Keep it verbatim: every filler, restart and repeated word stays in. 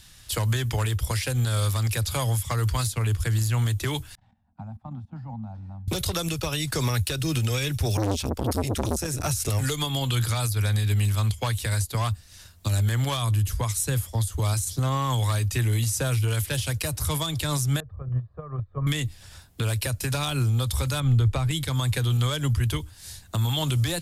Turbé pour les prochaines vingt-quatre heures. On fera le point sur les prévisions météo à la fin de ce journal. Notre-Dame de Paris comme un cadeau de Noël pour la charpenterie Thouarcès Asselin. Le moment de grâce de l'année deux mille vingt-trois qui restera dans la mémoire du Thouarcais François Asselin aura été le hissage de la flèche à quatre-vingt-quinze mètres du sol au sommet de la cathédrale Notre-Dame de Paris comme un cadeau de Noël, ou plutôt un moment de béatitude.